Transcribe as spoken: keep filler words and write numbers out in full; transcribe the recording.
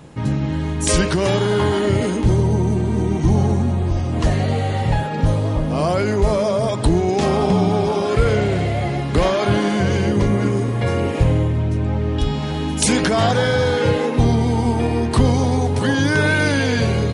Sikaremu aiwa kore gariu Sikaremu